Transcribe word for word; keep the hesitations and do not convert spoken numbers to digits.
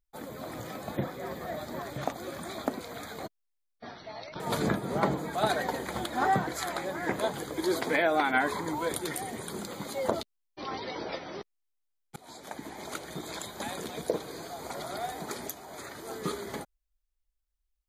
You just bail on our canoe, but